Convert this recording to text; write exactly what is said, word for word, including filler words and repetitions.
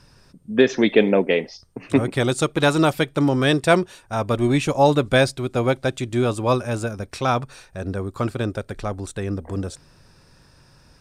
This weekend, no games. Okay, let's hope it doesn't affect the momentum, uh, but we wish you all the best with the work that you do as well as uh, the club, and uh, we're confident that the club will stay in the Bundesliga.